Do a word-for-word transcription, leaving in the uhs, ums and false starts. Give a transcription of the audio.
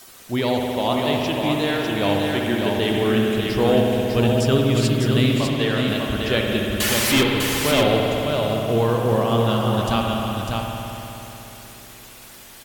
We all thought they should be there, we all figured that they were in control, but until you see your name up there in that projected field of twelve, or, or on the, on the top